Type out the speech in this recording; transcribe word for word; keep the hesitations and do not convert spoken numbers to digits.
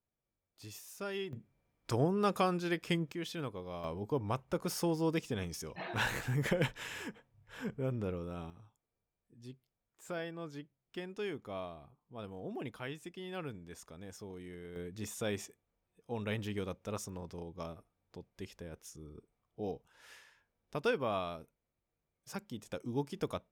実際どんな感じで研究してるのかが僕は全く想像できてないんですよ。なんだろうな、実際の実験というか、まあでも主に解析になるんですかね。そういう実際オンライン授業だったらその動画撮ってきたやつを、例えばさっき言ってた動きとかっ